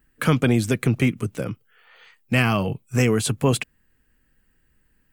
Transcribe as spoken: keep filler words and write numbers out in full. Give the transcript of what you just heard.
companies that compete with them. Now, they were supposed to